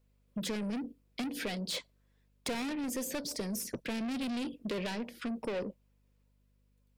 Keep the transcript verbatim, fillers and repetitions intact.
German and French. Tar is a substance primarily derived from coal.